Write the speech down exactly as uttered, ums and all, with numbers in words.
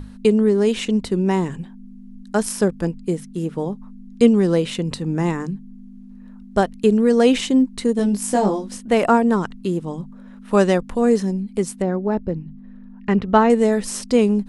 In relation to man, a serpent is evil in relation to man, but in relation to themselves they are not evil, for their poison is their weapon, and by their sting